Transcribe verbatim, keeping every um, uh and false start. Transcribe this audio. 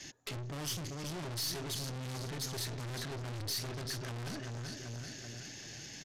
que imposi les seves maniobres de separar el valencià del català